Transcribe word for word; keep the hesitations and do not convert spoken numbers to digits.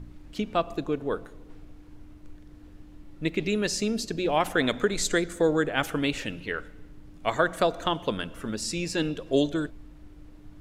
Keep up the good work. Nicodemus seems to be offering a pretty straightforward affirmation here, a heartfelt compliment from a seasoned, older